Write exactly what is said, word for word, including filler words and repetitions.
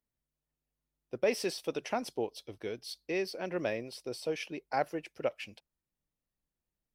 The basis for the transport of goods is and remains the socially average production.